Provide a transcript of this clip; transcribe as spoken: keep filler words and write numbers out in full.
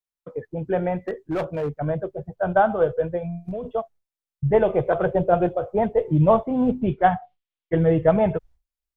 porque simplemente los medicamentos que se están dando dependen mucho de lo que está presentando el paciente y no significa que el medicamento